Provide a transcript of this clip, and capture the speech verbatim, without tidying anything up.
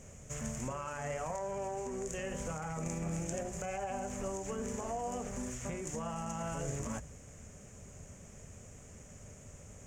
My only son in battle was lost, he was my